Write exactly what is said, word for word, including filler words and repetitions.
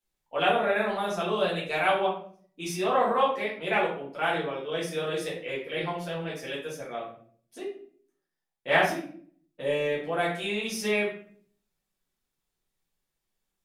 Orlando René nos manda saludos de Nicaragua. Isidoro Roque, mira lo contrario, para que tú veas, Isidoro dice, eh, Clay Holmes es un excelente cerrador. Sí, es así. Eh, por aquí dice,